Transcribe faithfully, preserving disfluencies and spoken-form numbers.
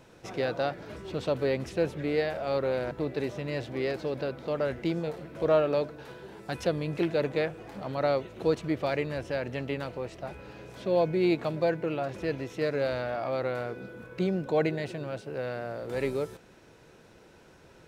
किया था, सो सब यंगस्टर्स भी है और टू थ्री सीनियर्स भी है, सो थोड़ा टीम पूरा लोग अच्छा मिंकल करके, हमारा कोच भी फॉरेनर से अर्जेंटीना कोच था, सो अभी compare to last year this year our team coordination was very good.